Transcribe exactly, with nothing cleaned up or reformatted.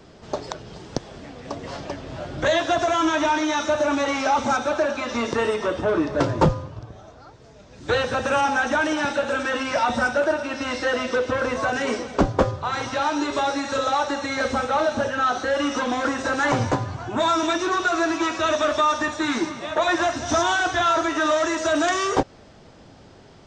बेकदरा ना जानिया कदर मेरी आशा कदर की थी तेरी को थोड़ी तरह। बेकदरा ना जानिया कदर मेरी आशा कदर की थी तेरी को थोड़ी सा नहीं। आई जान दी बाजी तो ला दी असा गल सजना तेरी को मोड़ी तो नहीं। वांग मजनू तो जिंदगी कर बर्बाद दी। कोई इज्जत शान प्यार भी जलोड़ी तो नहीं।